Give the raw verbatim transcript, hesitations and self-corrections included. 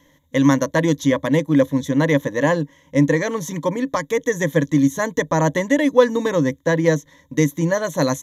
El mandatario chiapaneco y la funcionaria federal entregaron cinco mil paquetes de fertilizante para atender a igual número de hectáreas destinadas a la